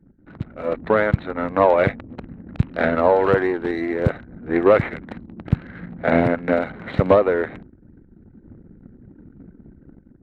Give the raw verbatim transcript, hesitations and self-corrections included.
uh, friends in Hanoi, and already the uh, the Russians and uh, some other